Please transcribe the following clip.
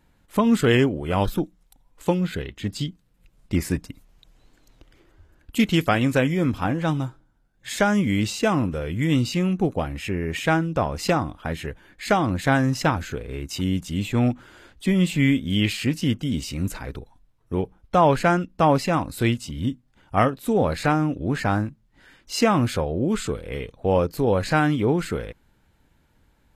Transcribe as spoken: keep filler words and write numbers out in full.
风水五要素，风水之基，第四集。具体反映在运盘上呢，山与象的运星，不管是山到象还是上山下水，其吉凶均需以实际地形裁夺。如到山到象虽吉，而坐山无山，象首无水，或坐山有水，